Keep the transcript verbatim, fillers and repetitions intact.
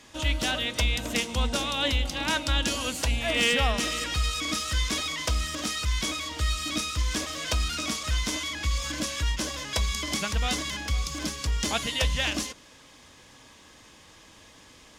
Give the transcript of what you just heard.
چی کردی سی خدای غم عروسی زنده باد آتلیه جاز